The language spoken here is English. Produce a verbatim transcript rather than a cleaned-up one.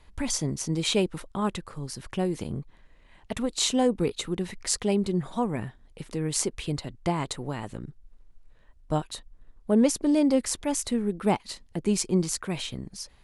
presents in the shape of articles of clothing, at which Slowbridge would have exclaimed in horror if the recipient had dared to wear them. But when Miss Belinda expressed her regret at these indiscretions,